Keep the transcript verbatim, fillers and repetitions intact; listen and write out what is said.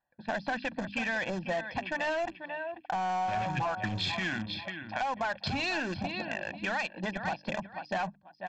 So our Starship computer is a Tetranode. Uh, Mark two. Oh, Mark two. You're right. It is a plus two. So.